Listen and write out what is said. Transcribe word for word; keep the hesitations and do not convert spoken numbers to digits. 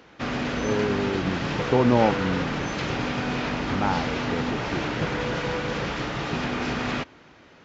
eh, sono male.